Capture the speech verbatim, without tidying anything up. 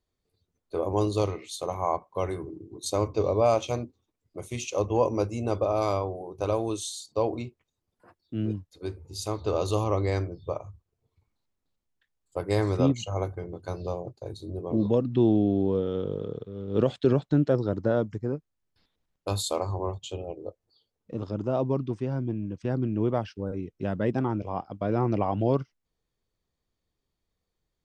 تبقى منظر صراحة عبقري. والسما بتبقى بقى عشان مفيش أضواء مدينة بقى وتلوث ضوئي، امم. بت... بت... السما بتبقى ظاهرة جامد بقى. فجامد، في أرشح لك المكان دوت، عايزين نبقى نروح. وبرضو آه، رحت رحت انت الغردقة قبل كده؟ لا الصراحة ما رحتش الغردقة. الغردقة برضو فيها من فيها من نويبع شوية، يعني بعيدا عن الع... بعيدا عن العمار.